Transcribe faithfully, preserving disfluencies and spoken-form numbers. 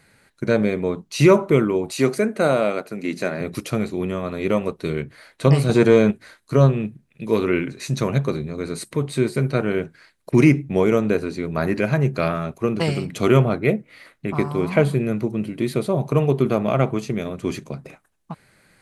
그다음에 뭐 지역별로 지역센터 같은 게 있잖아요. 구청에서 운영하는 이런 것들. 저는 네. 사실은 그런 거를 신청을 했거든요. 그래서 스포츠 센터를 구립 뭐 이런 데서 지금 많이들 하니까 그런 데서 좀 네. 저렴하게 이렇게 또 할 수 아, 있는 부분들도 있어서 그런 것들도 한번 알아보시면 좋으실 것 같아요.